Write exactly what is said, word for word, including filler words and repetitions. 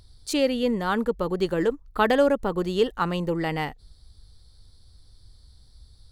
புதுச்சேரியின் நான்கு பகுதிகளும் கடலோரப் பகுதியில் அமைந்துள்ளன.